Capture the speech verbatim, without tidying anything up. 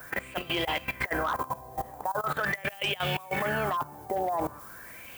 sembilan Januari. Kalau saudara yang mau menginap dengan